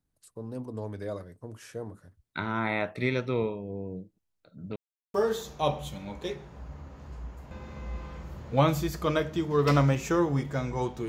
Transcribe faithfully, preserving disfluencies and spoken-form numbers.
Eu não lembro o nome dela, velho. Como que chama, cara? Ah, é a trilha do. First option, okay? Once it's connected, we're gonna make sure we can go to